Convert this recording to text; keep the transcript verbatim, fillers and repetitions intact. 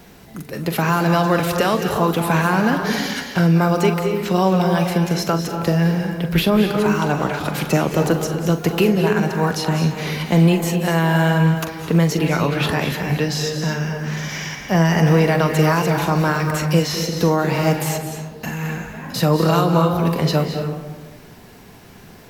de verhalen wel worden verteld, de grote verhalen. Um, maar wat ik vooral belangrijk vind, is dat de, de persoonlijke verhalen worden verteld. Dat, het, dat de kinderen aan het woord zijn en niet uh, de mensen die daarover schrijven. Dus, uh, uh, en hoe je daar dan theater van maakt, is door het uh, zo rauw mogelijk en zo